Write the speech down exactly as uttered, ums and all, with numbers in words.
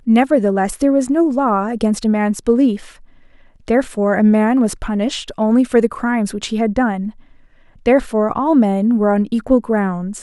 Nevertheless, there was no law against a man's belief. Therefore, a man was punished only for the crimes which he had done. Therefore, all men were on equal grounds.